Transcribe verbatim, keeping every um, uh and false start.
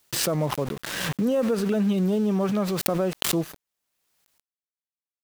z samochodu. Nie, bezwzględnie nie, nie można zostawiać psów